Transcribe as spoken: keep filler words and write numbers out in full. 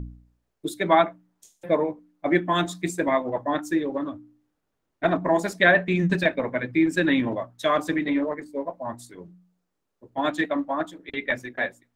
उसके बाद करो, अब ये पांच किससे भाग होगा, पांच से ही होगा ना, है ना। प्रोसेस क्या है, तीन से चेक करो पहले, तीन से नहीं होगा, चार से भी नहीं होगा, किससे होगा, पांच से होगा। तो पांच एकम पांच, एक ऐसे का ऐसे।